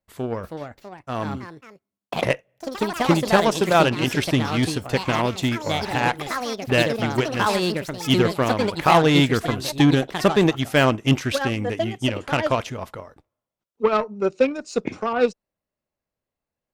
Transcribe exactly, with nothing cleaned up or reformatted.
Four. Four. Um, um, can, can, can you tell us about an interesting use of technology or a hack that you witnessed, either from a colleague or from a student, something that you found interesting that you, you know, kind of caught you off guard? Well, the thing that surprised